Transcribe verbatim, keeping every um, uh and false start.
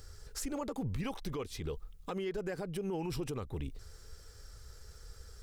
সিনেমাটা খুব বিরক্তিকর ছিল। আমি এটা দেখার জন্য অনুশোচনা করি।